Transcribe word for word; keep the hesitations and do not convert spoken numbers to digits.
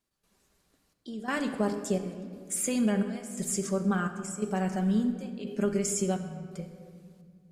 I vari quartieri sembrano essersi formati separatamente e progressivamente.